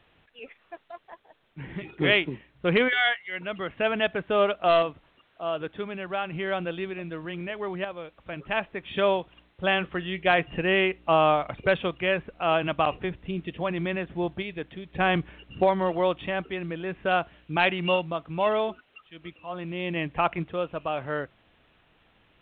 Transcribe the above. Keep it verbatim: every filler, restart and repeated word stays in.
Great. So here we are, your number seven episode of uh, the two-minute round here on the Leave It in the Ring Network. We have a fantastic show planned for you guys today. Uh, our special guest uh, in about fifteen to twenty minutes will be the two-time former world champion, Melissa Mighty Mo McMorrow. She'll be calling in and talking to us about her